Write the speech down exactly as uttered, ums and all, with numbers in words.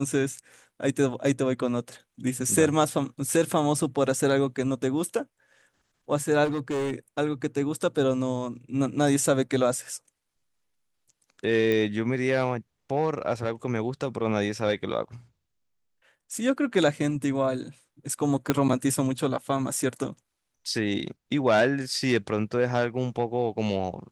Entonces, ahí te, ahí te voy con otra. Dice, ser Va. más fam- ser famoso por hacer algo que no te gusta o hacer algo que, algo que te gusta, pero no, no- nadie sabe que lo haces. Eh, yo me iría por hacer algo que me gusta, pero nadie sabe que lo hago. Sí, yo creo que la gente igual es como que romantiza mucho la fama, ¿cierto? Sí, igual si de pronto es algo un poco como